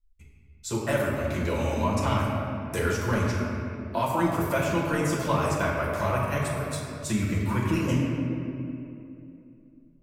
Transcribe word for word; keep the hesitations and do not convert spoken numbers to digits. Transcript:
so everyone can go home on time. There's Grainger, offering professional-grade supplies backed by product experts, so you can quickly and